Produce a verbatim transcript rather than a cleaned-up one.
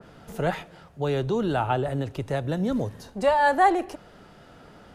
يفرح ويدل على أن الكتاب لم يمت. جاء ذلك